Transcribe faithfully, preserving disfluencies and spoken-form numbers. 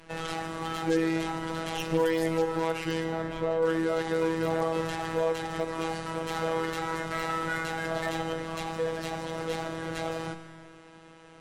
Stay, scream or rushing, I'm sorry, I get a yawn, love to cut this, I'm sorry.